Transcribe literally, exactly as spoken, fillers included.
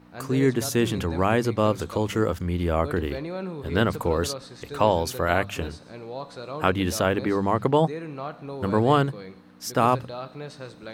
clear decision to rise above the culture of mediocrity. And then, of course, it calls for action. How do you decide to be remarkable? Number one, stop